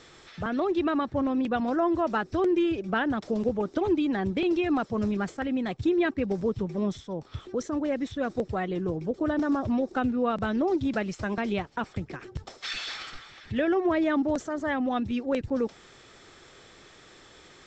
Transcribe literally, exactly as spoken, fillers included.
Banongi ma maponomi ba molongo batondi bana Kongo botondi na ndenge maponomi masalemi na kimia pe boboto bonso osango ya biso ya pokwa lelo bokolana mokambi wa banongi balisangali ya Afrika lelo mwayambo sanza ya mwambi o ekolo